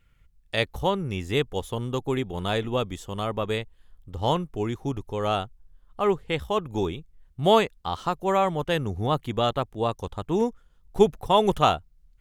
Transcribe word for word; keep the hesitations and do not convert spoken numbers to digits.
এখন নিজে পচন্দ কৰি বনাই লোৱা বিচনাৰ বাবে ধন পৰিশোধ কৰা আৰু শেষত গৈ মই আশা কৰাৰ মতে নোহোৱা কিবা এটা পোৱা কথাটো খুব খং উঠা।